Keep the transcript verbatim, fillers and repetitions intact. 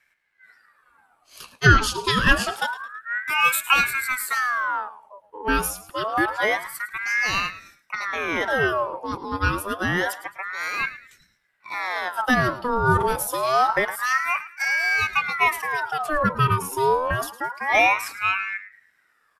Eu acho que, acho que duas coisas já são mais primordiais pra mim. Primeiro, lugares legais pra mim. Literatura, assim, poesia. E eu também gosto muito de uma matéria assim, mais português, né?